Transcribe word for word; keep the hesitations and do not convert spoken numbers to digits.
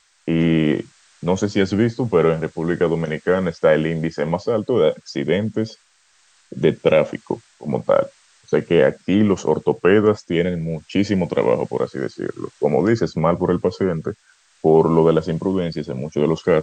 Y no sé si has visto, pero en República Dominicana está el índice más alto de accidentes de tráfico como tal. O sea que aquí los ortopedas tienen muchísimo trabajo, por así decirlo. Como dices, mal por el paciente, por lo de las imprudencias en muchos de los casos